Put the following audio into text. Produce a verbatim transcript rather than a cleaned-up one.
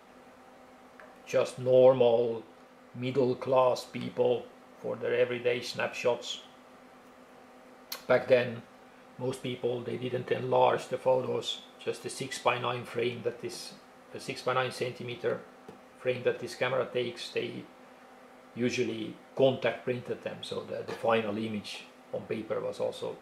just normal middle class people for their everyday snapshots. Back then most people, they didn't enlarge the photos, just a six by nine frame that is a six by nine centimeter frame that this camera takes. They usually contact printed them, so the, the final image on paper was also